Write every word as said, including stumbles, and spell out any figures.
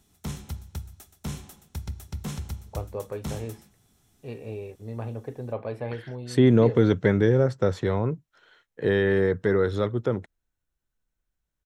En cuanto a paisajes, eh, eh, me imagino que tendrá paisajes muy Sí, no, pues diversos. depende de la estación, eh, pero eso es algo también